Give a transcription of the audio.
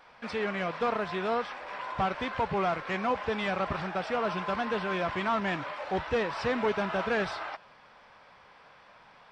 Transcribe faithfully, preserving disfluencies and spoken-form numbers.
Convergència i Unió, dos regidors. Partit Popular, que no obtenia representació a l'Ajuntament de Gelida, finalment obté cent vuitanta-tres